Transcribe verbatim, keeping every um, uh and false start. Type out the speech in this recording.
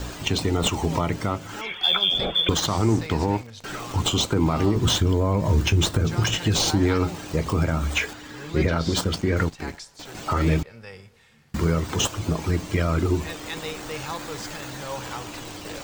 vítězina suchopárka, dosáhnout toho, o co jste marně usiloval a o čem jste určitě snil jako hráč. Vyhrát mistrovství Evropy a ne bojovat postup na olympiádu.